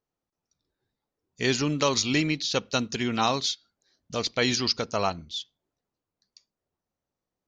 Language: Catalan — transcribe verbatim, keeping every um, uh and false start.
És un dels límits septentrionals dels Països Catalans.